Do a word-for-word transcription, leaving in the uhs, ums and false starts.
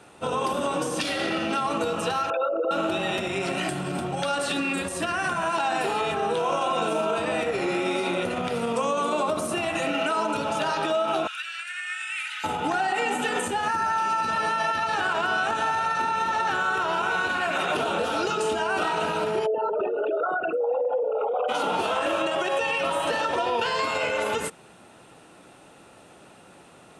Oh, I'm sitting on the dock of the bay, watching the tide roll away. Oh, I'm sitting on the dock of the bay, wasting time. It looks like nothing's gonna change, and everything still remains the same.